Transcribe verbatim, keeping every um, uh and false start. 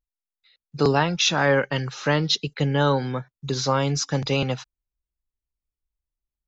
The Lancashire and French Econome designs contain a